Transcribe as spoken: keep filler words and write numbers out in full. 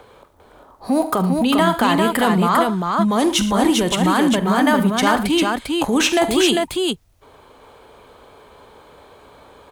હું કંપનીના કાર્યક્રમમાં મંચ પર યજમાન બનવાના વિચારથી ખુશ નથી.